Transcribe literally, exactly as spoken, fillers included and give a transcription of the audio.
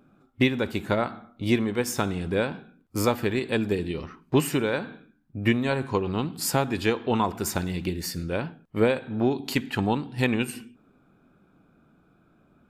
bir dakika yirmi beş saniyede zaferi elde ediyor. Bu süre dünya rekorunun sadece on altı saniye gerisinde ve bu Kiptum'un henüz